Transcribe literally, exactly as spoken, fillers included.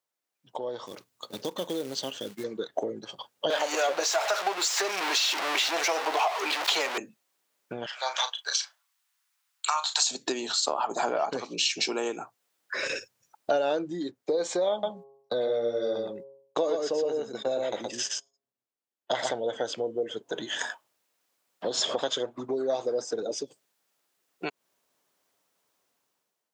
كواي خارق. اتوقع كل الناس عارفه قد ايه ده كواي ده فخم. يعني بس اعتقد برضه السن مش مش مش واخد برضه حقه الكامل. احنا حاطه تاسع حاطه تاسع في التاريخ الصراحه. دي حاجه اعتقد مش مش قليله. انا عندي التاسع آه... قائد ثوره الدفاع الحديث، احسن مدافع سمول بول في التاريخ، بس فقط غير دي بوي واحده بس للاسف.